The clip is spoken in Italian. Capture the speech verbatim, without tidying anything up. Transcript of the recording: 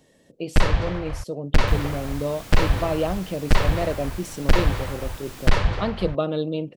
essere connesso con tutto il mondo e vai anche a risparmiare tantissimo tempo soprattutto. Anche banalmente